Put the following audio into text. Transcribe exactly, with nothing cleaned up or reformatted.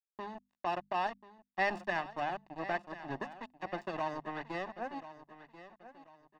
Spotify, and SoundCloud. You can go back and listen to this episode all over again.